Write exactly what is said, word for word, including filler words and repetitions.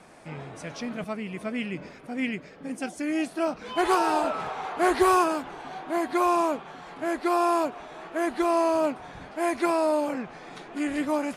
Si accentra Favilli, Favilli, Favilli, pensa al sinistro, e gol! E gol! E gol! E gol! E gol! E gol! Il rigore